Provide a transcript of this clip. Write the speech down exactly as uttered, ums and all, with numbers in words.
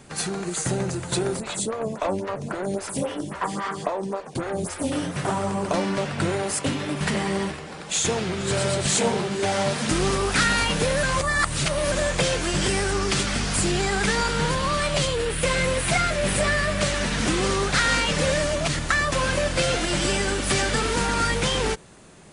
To the sands of Jersey Shore, all my girls, all my girls, all my girls in the club. Show me love, show me love. Ooh, I do want to be with you till the morning sun, sun, sun. Ooh, I do, I wanna be with you till the morning.